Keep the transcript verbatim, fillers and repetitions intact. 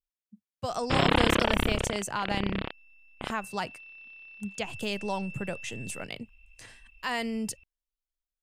but a lot of those other theatres are then have like decade long productions running. And